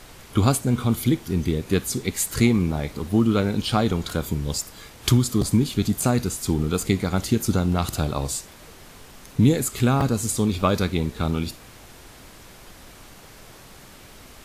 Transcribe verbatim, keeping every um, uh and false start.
Du hast einen Konflikt in dir, der zu Extremen neigt, obwohl du deine Entscheidung treffen musst. Tust du es nicht, wird die Zeit es tun und das geht garantiert zu deinem Nachteil aus. Mir ist klar, dass es so nicht weitergehen kann und ich